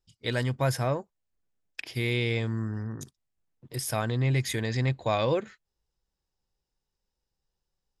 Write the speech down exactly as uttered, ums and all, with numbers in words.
el año pasado que mm, estaban en elecciones en Ecuador